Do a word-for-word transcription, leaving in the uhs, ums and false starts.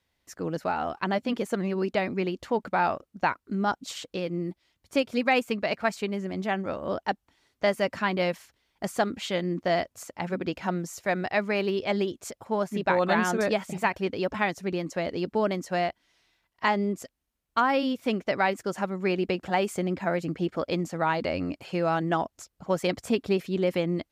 school as well. And I think it's something that we don't really talk about that much in particularly racing, but equestrianism in general. Uh, there's a kind of assumption that everybody comes from a really elite horsey background. Yes, exactly. That your parents are really into it, that you're born into it. And I think that riding schools have a really big place in encouraging people into riding who are not horsey, and particularly if you live in